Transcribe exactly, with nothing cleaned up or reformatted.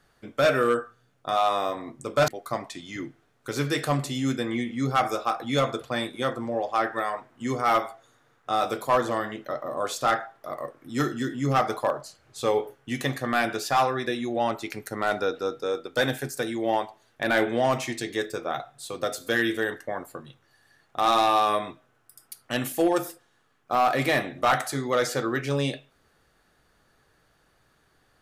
better, um, the best will come to you. Because if they come to you, then you you have the you have the playing you have the moral high ground. You have uh, the cards are are stacked. Uh, you you you have the cards, so you can command the salary that you want. You can command the, the the the benefits that you want, and I want you to get to that. So that's very very important for me. Um, and fourth, uh, again, back to what I said originally.